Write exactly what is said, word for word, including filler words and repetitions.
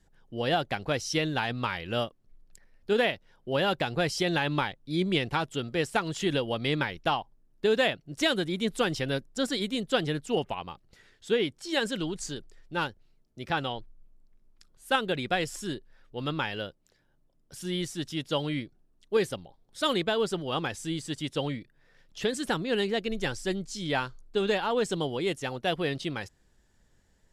我要赶快先来买了，对不对？我要赶快先来买，以免它准备上去了我没买到，对不对？这样子一定赚钱的，这是一定赚钱的做法嘛。所以既然是如此，那你看哦，上个礼拜四我们买了四一四七中裕，为什么？上礼拜为什么我要买四一四七中裕？全市场没有人在跟你讲生技啊，对不对啊？为什么我也讲我带会员去买